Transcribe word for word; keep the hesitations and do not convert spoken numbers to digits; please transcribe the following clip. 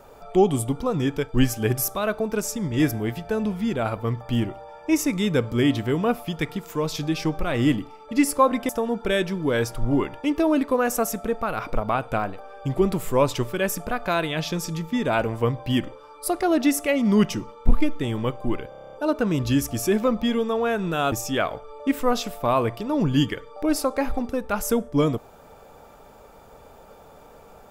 todos do planeta, Whistler dispara contra si mesmo, evitando virar vampiro. Em seguida, Blade vê uma fita que Frost deixou pra ele e descobre que estão no prédio Westwood. Então ele começa a se preparar para a batalha, enquanto Frost oferece pra Karen a chance de virar um vampiro. Só que ela diz que é inútil, porque tem uma cura. Ela também diz que ser vampiro não é nada especial, e Frost fala que não liga, pois só quer completar seu plano.